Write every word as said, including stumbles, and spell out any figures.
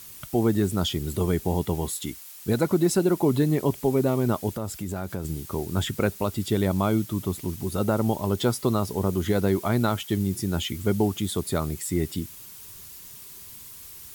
povedec našej mzdovej pohotovosti. Viac ako desať rokov denne odpovedáme na otázky zákazníkov. Naši predplatitelia majú túto službu zadarmo, ale často nás o radu žiadajú aj návštevníci našich webov či sociálnych sietí.